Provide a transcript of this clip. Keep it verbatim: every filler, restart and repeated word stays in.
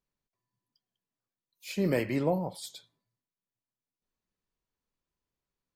She may be lost.